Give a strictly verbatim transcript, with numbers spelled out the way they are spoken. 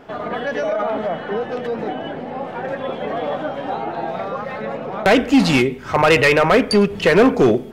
subscribe कीजिए हमारे dynamite news channel को